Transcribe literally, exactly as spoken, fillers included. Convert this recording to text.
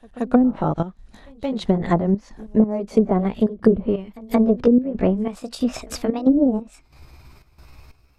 Her grandfather, Benjamin Adams, married Susanna E. Goodhue and lived in Newbury, Massachusetts for many years.